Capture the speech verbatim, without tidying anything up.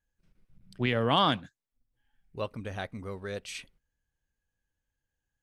We are on. Welcome to Hack and Grow Rich.